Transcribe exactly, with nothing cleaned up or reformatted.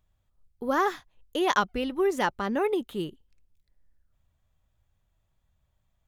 ৱাহ! এই আপেলবোৰ জাপানৰ নেকি?